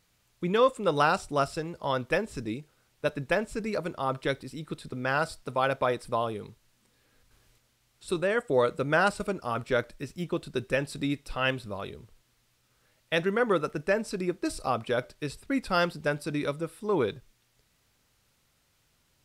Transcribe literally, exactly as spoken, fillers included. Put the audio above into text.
We know from the last lesson on density that the density of an object is equal to the mass divided by its volume. So therefore, the mass of an object is equal to the density times volume. And remember that the density of this object is three times the density of the fluid.